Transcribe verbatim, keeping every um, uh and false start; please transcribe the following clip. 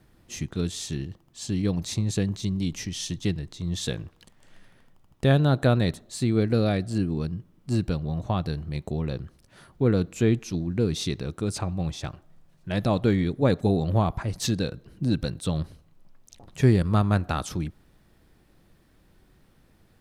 曲歌时是用亲身经历去实践的精神。Diana Garnett 是一位热爱日文、日本文化的美国人，为了追逐热血的歌唱梦想，来到对于外国文化排斥的日本中，却也慢慢打出一